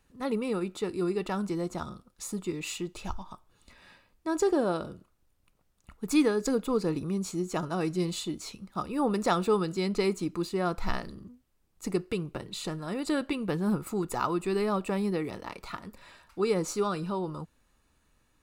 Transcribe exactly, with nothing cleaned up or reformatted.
那里面有一这有一个章节在讲思觉失调哈。那这个我记得这个作者里面其实讲到一件事情，因为我们讲说我们今天这一集不是要谈这个病本身啦，因为这个病本身很复杂，我觉得要专业的人来谈。我也希望以后我们